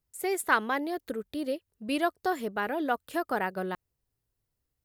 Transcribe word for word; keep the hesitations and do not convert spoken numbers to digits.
ସେ ସାମାନ୍ୟ ତ୍ରୁଟିରେ ବିରକ୍ତ ହେବାର ଲକ୍ଷ୍ୟ କରାଗଲା ।